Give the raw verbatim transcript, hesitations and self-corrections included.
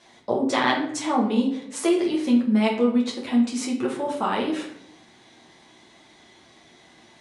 Oh, Dan, tell me, say that you think Meg will reach the county seat before five.